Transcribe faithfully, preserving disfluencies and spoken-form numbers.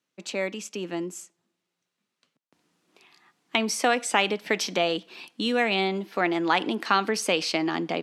Charity Stevens. I'm so excited for today. You are in for an enlightening conversation on diversity.